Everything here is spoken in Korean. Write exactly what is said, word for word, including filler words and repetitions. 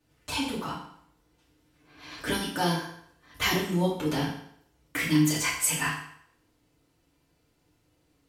태도가. 그러니까 다른 무엇보다 그 남자 자체가.